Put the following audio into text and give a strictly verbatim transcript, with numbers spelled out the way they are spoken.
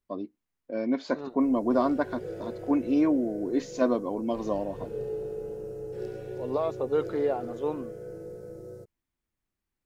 دي آه، نفسك مم. تكون موجودة عندك هت... هتكون ايه، وايه السبب او المغزى وراها؟ والله يا صديقي، أنا أظن